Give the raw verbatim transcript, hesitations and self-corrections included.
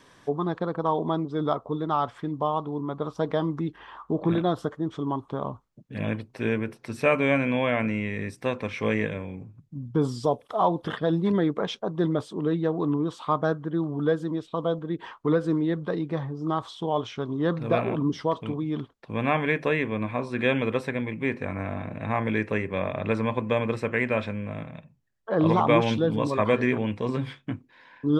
ومنها كده كده ومنزل كلنا عارفين بعض، والمدرسة جنبي، يعني وكلنا ساكنين في المنطقة. يعني بت... بتساعده يعني ان هو يعني يستهتر شوية او. بالظبط، او تخليه ما يبقاش قد المسؤوليه، وانه يصحى بدري ولازم يصحى بدري، ولازم يبدا يجهز نفسه علشان طب يبدا، انا والمشوار طب, طويل. طب انا اعمل ايه طيب؟ انا حظي جاي المدرسة جنب البيت يعني. هعمل ايه طيب؟ لازم اخد بقى مدرسة بعيدة عشان اروح لا بقى مش ون- لازم واصحى ولا بدري حاجه. وانتظم؟